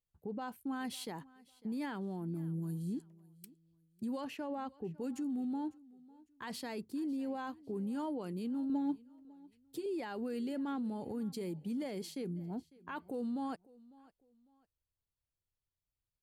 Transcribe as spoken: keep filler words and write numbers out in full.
àkóbá fún àṣà ní àwọn ọ̀nà wọ̀nyí. Ìwọṣọ wa kò bójúmu mọ́. Àṣà ìkíni wa kò ní ọ̀wọ̀ nínú mọ́. Kí ìyàwó ilé má mọ oúnjẹ ìbílẹ̀ sè mọ́. A kò mọ